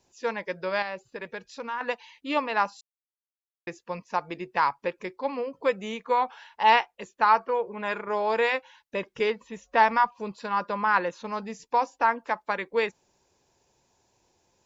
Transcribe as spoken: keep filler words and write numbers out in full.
che doveva essere personale, io me la assumo responsabilità, perché comunque dico è, è stato un errore, perché il sistema ha funzionato male. Sono disposta anche a fare questo.